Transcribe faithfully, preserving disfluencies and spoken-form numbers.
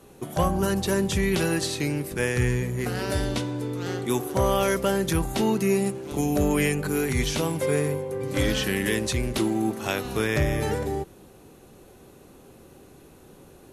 慌乱占据了心扉，有花儿伴着蝴蝶，孤雁可以双飞，夜深人静独徘徊。